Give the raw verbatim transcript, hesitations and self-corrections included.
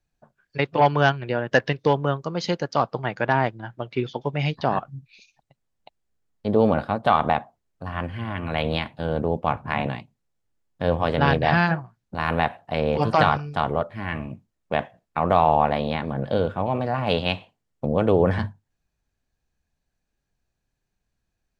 ในตัวเมืองอย่างเดียวเลยแต่ในตัวเมืองก็ไม่ใช่จะจอดตรงไหนก็ได้นะบางทีเขาก็ไม่ให้จอดครับนี่ดูเหมือนเขาจอดแบบลานห้างอะไรเงี้ยเออดูปลอดภัยหน่อยเออพอจะมีแบบลานห้างลานแบบไอ้ที่จอตอน ดจอดรถห้างแบบเอาดออะไรเงี้ยเหมือนเออเขาก็ไม่ไล่แฮะผมก็ดูนะ